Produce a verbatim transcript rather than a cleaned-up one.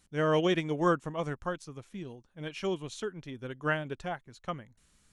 They are awaiting the word from other parts of the field, and it shows with certainty that a grand attack is coming.